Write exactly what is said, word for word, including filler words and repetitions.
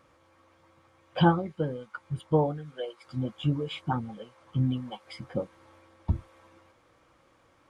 Carl Berg was born and raised in a Jewish family in New Mexico.